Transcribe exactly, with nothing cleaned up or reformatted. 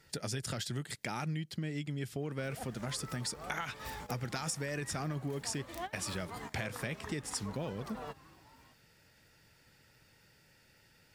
Also jetzt kannst du dir wirklich gar nichts mehr irgendwie vorwerfen oder weißt du, du denkst, ah, aber das wäre jetzt auch noch gut gewesen. Es ist einfach perfekt jetzt zum Gehen, oder?